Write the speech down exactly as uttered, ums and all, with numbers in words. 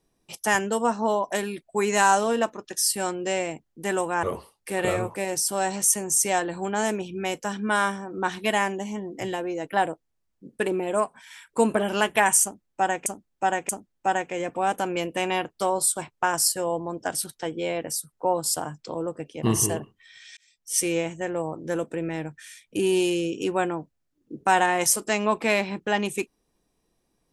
estando bajo el cuidado y la protección de, del hogar. Claro, Creo claro. que eso es esencial, es una de mis metas más, más grandes en, en la vida. Claro, primero comprar la casa para que, para que, para que ella pueda también tener todo su espacio, montar sus talleres, sus cosas, todo lo que quiera hacer. Ujú. Sí, es de lo, de lo primero. Y, y bueno, para eso tengo que planificar